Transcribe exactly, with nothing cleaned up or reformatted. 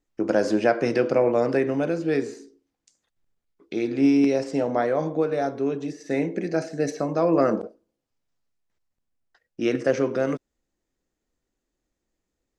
O Brasil já perdeu para a Holanda inúmeras vezes. Ele, assim, é o maior goleador de sempre da seleção da Holanda. E ele tá jogando